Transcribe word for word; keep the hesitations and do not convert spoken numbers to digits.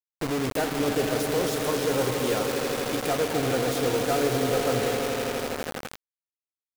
La comunitat no té pastors o jerarquia i cada congregació local és independent.